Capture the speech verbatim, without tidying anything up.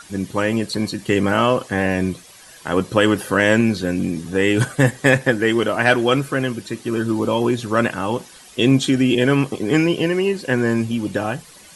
been playing it since it came out, and I would play with friends, and they they would. I had one friend in particular who would always run out into the in, in the enemies, and then he would die.